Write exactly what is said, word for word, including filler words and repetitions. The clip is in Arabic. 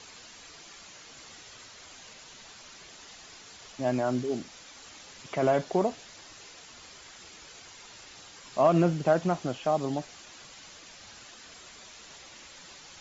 يعني عندهم كلاعب كورة. اه الناس بتاعتنا احنا الشعب المصري.